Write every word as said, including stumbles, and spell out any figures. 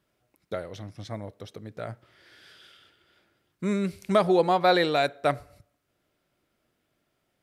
Tai en osannut sanoa tuosta mitään. Mm, mä huomaan välillä, että